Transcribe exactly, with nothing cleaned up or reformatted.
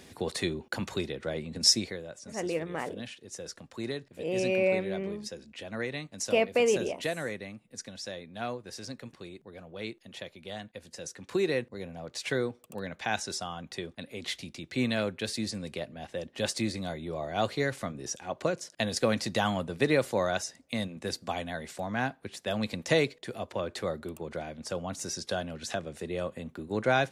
equal to completed, right? You can see here that since this video finished, it says completed. If it eh, isn't completed, I believe it says generating. And so if pedirías? It says generating, it's going to say, no, this isn't complete. We're going to wait and check again. If it says completed, we're going to know it's true. We're going to pass this on to an H T T P node, just using the get method, just using our U R L here from these outputs. And it's going to download the video for us in this binary format, which then we can take to upload to our Google Drive. And so once this is done, you'll just have a video in Google Drive.